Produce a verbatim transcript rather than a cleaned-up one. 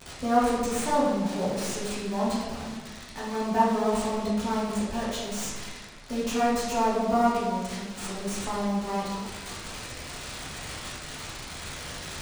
They offered to sell him a horse if he wanted one, and when Bellerophon declined the purchase, they tried to drive a bargain with him for his fine bridle.